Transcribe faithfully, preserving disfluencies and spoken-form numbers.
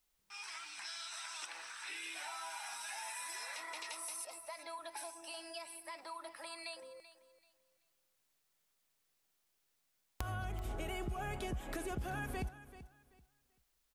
Yes, I do the cooking, yes, I do the cleaning. It ain't working, cause you're perfect.